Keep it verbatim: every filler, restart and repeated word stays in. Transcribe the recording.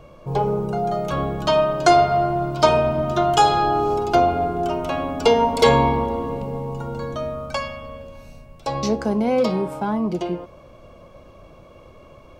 Je connais Liu Fang depuis